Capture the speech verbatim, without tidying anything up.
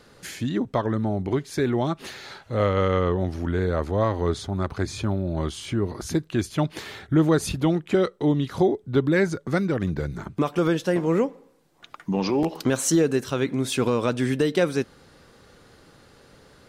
au Parlement bruxellois. Euh, on voulait avoir son impression sur cette question. Le voici donc au micro de Blaise van der Linden. Marc Lovenstein, bonjour. Bonjour. Merci d'être avec nous sur Radio Judaïka. Vous êtes